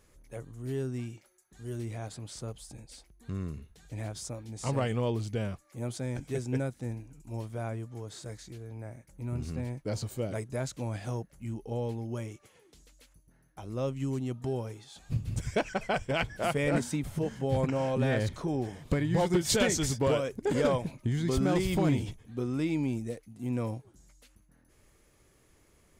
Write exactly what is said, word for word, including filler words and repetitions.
that really, really have some substance mm. and have something to say. I'm writing all this down. You know what I'm saying? There's nothing more valuable or sexier than that. You know what mm-hmm. I'm saying? That's a fact. Like, that's going to help you all the way. I love you and your boys. Fantasy football and all yeah. that's cool. But it usually stinks. But, but yo, it usually smells funny. Me, believe me that, you know,